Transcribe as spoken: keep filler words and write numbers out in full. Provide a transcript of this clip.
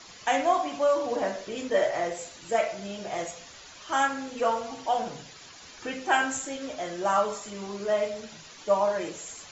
I know people who have been the exact name as Han Yong Hong, Pritam Singh and Lau Siew Lang Doris.